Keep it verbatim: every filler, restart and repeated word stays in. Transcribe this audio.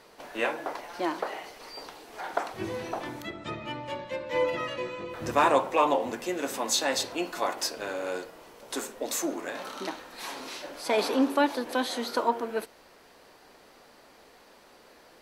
Ja? Ja. Er waren ook plannen om de kinderen van Seyss-Inquart uh, te ontvoeren. Hè? Ja. Seyss-Inquart, dat was dus de opperbevolking.